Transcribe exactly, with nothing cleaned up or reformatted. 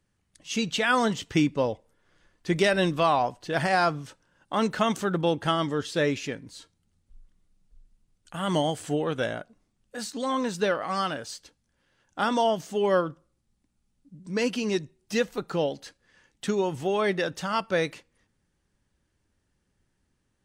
She challenged people to get involved, to have uncomfortable conversations. I'm all for that, as long as they're honest. I'm all for making it difficult to avoid a topic